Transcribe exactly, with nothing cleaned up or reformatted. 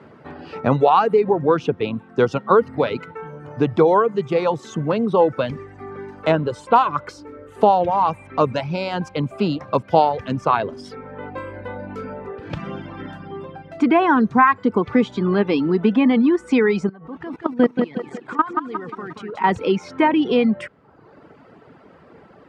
And while they were worshiping, there's an earthquake. The door of the jail swings open, and the stocks fall off of the hands and feet of Paul and Silas. Today on Practical Christian Living, we begin a new series in the book of Philippians, commonly referred to as a study in truth.